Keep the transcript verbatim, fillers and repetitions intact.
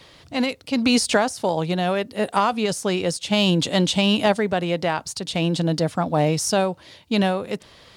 And it can be stressful. You know, it, it obviously is change, and change. Everybody adapts to change in a different way. So, you know, it,